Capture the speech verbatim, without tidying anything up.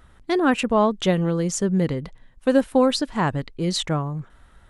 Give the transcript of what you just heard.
and Archibald generally submitted, for the force of habit is strong.